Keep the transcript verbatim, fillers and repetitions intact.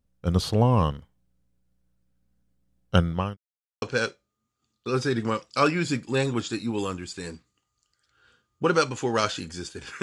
in the salon. And mine. Pat, let's say, I'll use a language that you will understand. What about before Rashi existed?